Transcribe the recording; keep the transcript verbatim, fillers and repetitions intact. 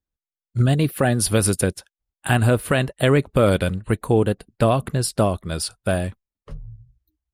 Many friends visited, and her friend Eric Burdon recorded "Darkness, Darkness" there.